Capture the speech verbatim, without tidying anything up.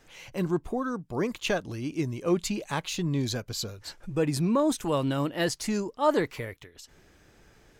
and reporter Brink Chetley in the O T Action News episodes. But he's most well known as two other characters.